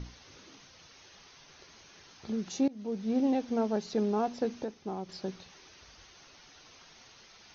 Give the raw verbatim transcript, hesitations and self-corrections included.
включить будильник на восемнадцать пятнадцать